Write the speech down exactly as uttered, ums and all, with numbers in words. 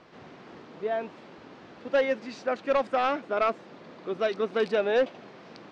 Więc tutaj jest gdzieś nasz kierowca, zaraz go, znaj go znajdziemy.